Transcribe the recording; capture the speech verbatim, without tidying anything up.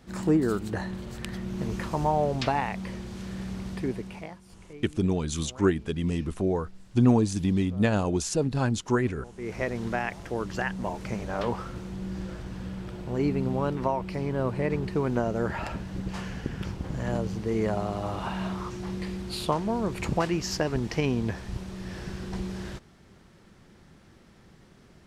cleared and come on back to the Cascade. If the noise was great that he made before, the noise that he made now was seven times greater. We'll be heading back towards that volcano, leaving one volcano, heading to another, as the uh, summer of twenty seventeen